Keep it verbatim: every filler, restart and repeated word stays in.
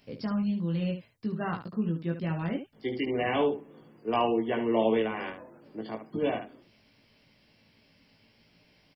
အကြောင်းရင်းကိုလည်းသူကအခုလိုပြောပြပါတယ်จริงๆแล้วเรายังรอเวลานะครับเพื่อ